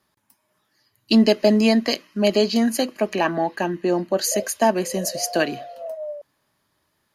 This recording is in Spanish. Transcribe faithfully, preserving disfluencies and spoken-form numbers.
Independiente Medellín se proclamó campeón por sexta vez en su historia.